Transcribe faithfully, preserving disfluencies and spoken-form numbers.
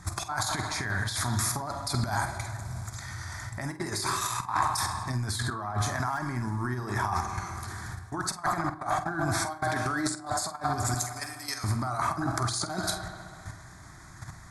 plastic chairs from front to back. And it is hot in this garage, and I mean really hot. We're talking about one hundred five degrees outside with a humidity of about one hundred percent.